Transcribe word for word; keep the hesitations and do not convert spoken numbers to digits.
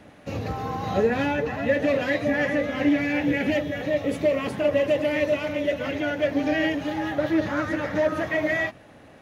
हजरात ये जो राइट साइड से गाड़ियां हैं ट्रैफिक इसको रास्ता देते जाए ताकि ये गाड़ियां आगे गुजरे तभी खान साहब पहुंच सकेंगे।